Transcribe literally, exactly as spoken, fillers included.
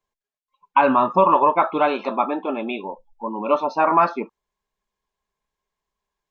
Almanzor logró capturar el campamento enemigo, con numerosas armas y